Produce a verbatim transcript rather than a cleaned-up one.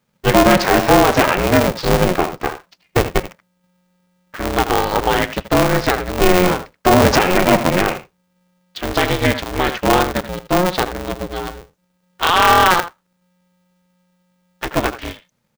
이거를 잘 사용하지 않는 부분인 겁니다. 그러다가 아마 이렇게 떠오르지 않는 거예요. 떠오르지 않는 걸 보면 전자기기를 정말 좋아하는데도 떠오르지 않는 거 보면 아! 알 것 같아.